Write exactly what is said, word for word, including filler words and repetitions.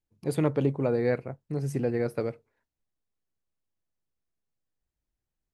Es una película de guerra. No sé si la llegaste a ver.